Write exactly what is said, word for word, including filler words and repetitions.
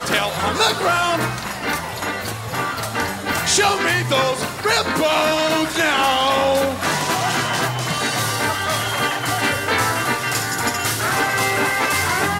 Tail on the ground. Show me those rib bones now.